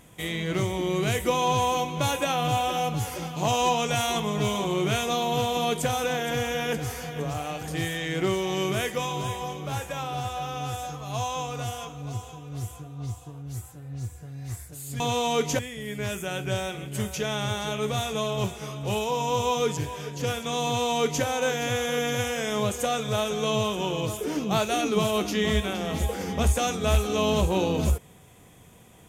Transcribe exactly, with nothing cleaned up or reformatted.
رو به گنبدم حالم رو به لاچره وقتی رو به گنبدم حالم ساکینه زدن تو کربلا اوج چناکره و صلی الله علی الباکین و صلی الله